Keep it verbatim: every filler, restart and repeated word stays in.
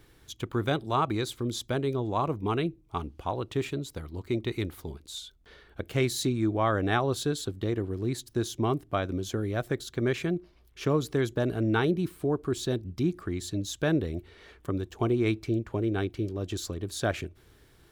to prevent lobbyists from spending a lot of money on politicians they're looking to influence. A K C U R analysis of data released this month by the Missouri Ethics Commission shows there's been a ninety-four percent decrease in spending from the twenty eighteen twenty nineteen legislative session.